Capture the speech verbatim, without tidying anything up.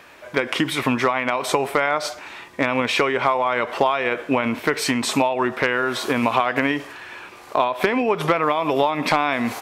that keeps it from drying out so fast. And I'm going to show you how I apply it when fixing small repairs in mahogany. Uh, Fama Wood's been around a long time.